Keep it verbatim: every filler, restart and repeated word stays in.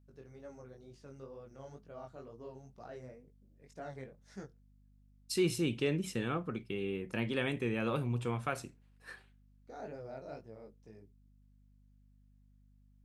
lo terminamos organizando, no vamos a trabajar los dos en un país eh, extranjero. Sí, sí, ¿quién dice, no? Porque tranquilamente de a dos es mucho más fácil. Claro, es verdad, te, te-